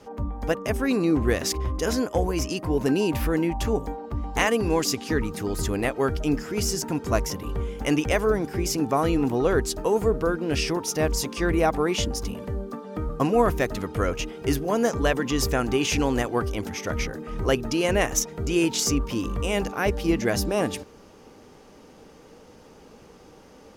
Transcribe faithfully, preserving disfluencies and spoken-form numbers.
But every new risk doesn't always equal the need for a new tool. Adding more security tools to a network increases complexity, and the ever-increasing volume of alerts overburden a short-staffed security operations team. A more effective approach is one that leverages foundational network infrastructure like D N S, D H C P, and I P address management.